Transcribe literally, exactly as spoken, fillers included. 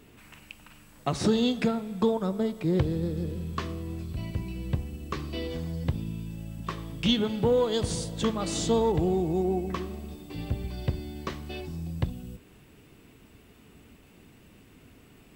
I think I'm gonna make it, giving voice to my soul.